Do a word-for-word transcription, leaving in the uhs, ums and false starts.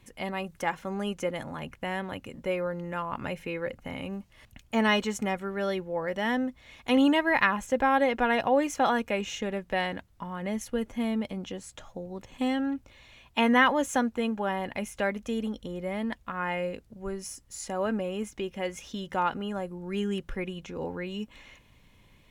and I definitely didn't like them. Like, they were not my favorite thing, and I just never really wore them. And he never asked about it, but I always felt like I should have been honest with him and just told him. And that was something when I started dating Aiden, I was so amazed because he got me like really pretty jewelry.